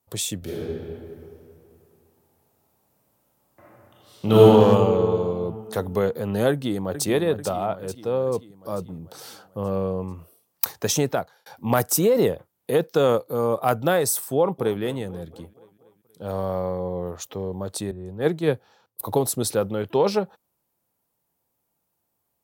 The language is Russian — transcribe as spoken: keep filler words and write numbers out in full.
по себе. Но как бы энергия и материя, да, это... Э, точнее так, материя — это э, одна из форм проявления энергии. Э, что материя и энергия в каком-то смысле одно и то же.